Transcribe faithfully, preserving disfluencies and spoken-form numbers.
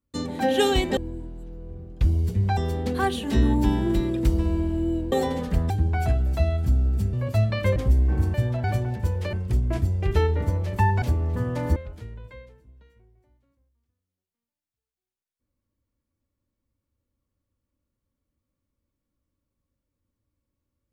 à genoux.